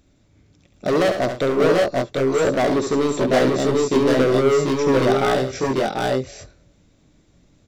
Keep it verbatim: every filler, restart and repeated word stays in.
Alert after word after word by listening to by listening to the world through their eyes through their eyes.